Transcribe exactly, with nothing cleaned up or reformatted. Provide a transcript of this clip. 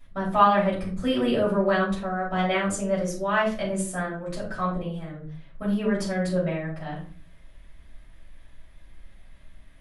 My father had completely overwhelmed her by announcing that his wife and his son were to accompany him when he returned to America.